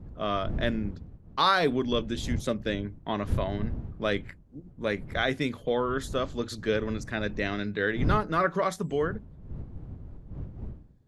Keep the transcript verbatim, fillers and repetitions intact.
Uh, and I would love to shoot something on a phone. Like, like I think horror stuff looks good when it's kind of down and dirty. Not, not across the board.